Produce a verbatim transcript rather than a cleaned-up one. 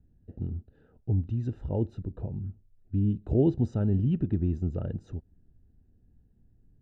um diese Frau zu bekommen. Wie groß muss seine Liebe gewesen sein zu